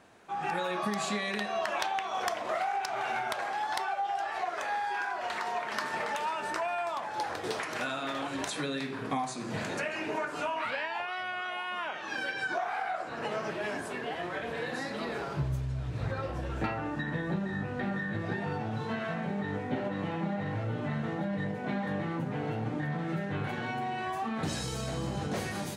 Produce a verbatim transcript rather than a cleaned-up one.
Really appreciate it. Um, it's really awesome.